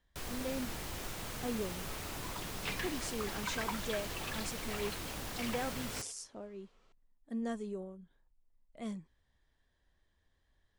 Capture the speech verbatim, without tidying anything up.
And then, ayun. Pretty soon I shall be dead, I suppose, and they'll be sorry. Another yawn. And